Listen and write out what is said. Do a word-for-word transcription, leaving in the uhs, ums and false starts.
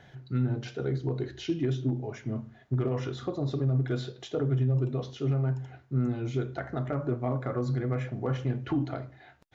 cztery złote trzydzieści osiem groszy. Schodząc sobie na wykres czterogodzinowy, dostrzeżemy, że tak naprawdę walka rozgrywa się właśnie tutaj.